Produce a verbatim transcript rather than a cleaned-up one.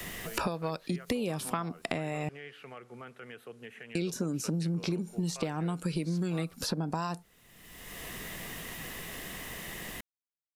popper idéer frem af hele tiden, sådan som glimtende stjerner på himlen, ikke? Så man bare